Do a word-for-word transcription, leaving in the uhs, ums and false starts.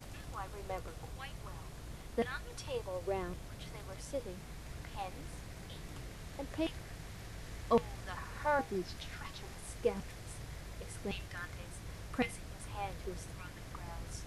who I remember quite well, that on the table round which they were sitting, pens, ink, and paper. "Oh, the hardened, treacherous scoundrels!" exclaimed Dantes, pressing his hand to his throat and growls.